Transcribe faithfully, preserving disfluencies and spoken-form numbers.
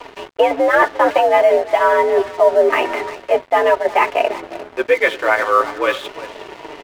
is not something that is done overnight. It's done over decades. The biggest driver was